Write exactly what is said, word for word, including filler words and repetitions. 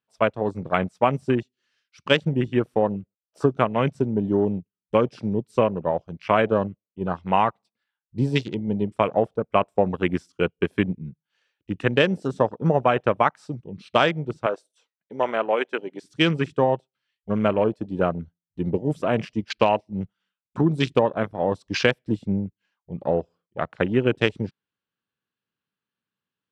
zweitausenddreiundzwanzig sprechen wir hier von ca. neunzehn Millionen deutschen Nutzern oder auch Entscheidern, je nach Markt, die sich eben in dem Fall auf der Plattform registriert befinden. Die Tendenz ist auch immer weiter wachsend und steigend, das heißt, immer mehr Leute registrieren sich dort, immer mehr Leute, die dann den Berufseinstieg starten, tun sich dort einfach aus geschäftlichen und auch ja, karrieretechnischen